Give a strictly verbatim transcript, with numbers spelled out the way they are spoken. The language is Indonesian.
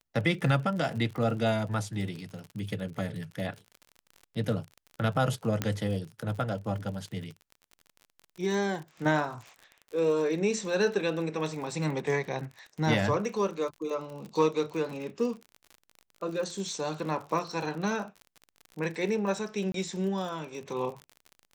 Tapi kenapa nggak di keluarga Mas sendiri gitu loh, bikin empire-nya kayak itu loh. Kenapa harus keluarga cewek gitu? Kenapa nggak keluarga Mas sendiri? Iya, nah eh, ini sebenarnya tergantung kita masing-masing kan B T W kan. Nah, Iya, soalnya di keluarga aku yang keluarga aku yang ini tuh agak susah. Kenapa? Karena mereka ini merasa tinggi semua gitu loh.